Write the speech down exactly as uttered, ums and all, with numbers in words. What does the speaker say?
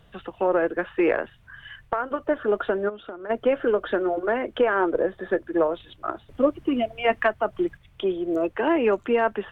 στον χώρο εργασίας. Πάντοτε φιλοξενούσαμε και φιλοξενούμε και άνδρες στις εκδηλώσεις μας. Πρόκειται για μια καταπληκτική γυναίκα, η οποία